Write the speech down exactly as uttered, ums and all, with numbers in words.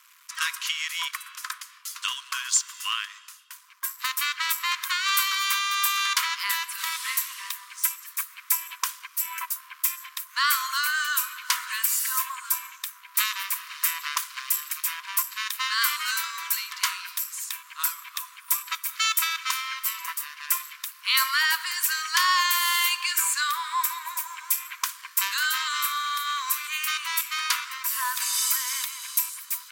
Akiri, don't ask why. My love has gone. My lonely days are over. And life is like a song. Oh, yeah.